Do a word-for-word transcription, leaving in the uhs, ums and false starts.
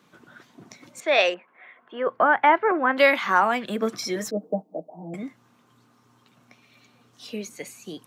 Say, do you ever wonder how I'm able to do this with just a pen? Here's the secret.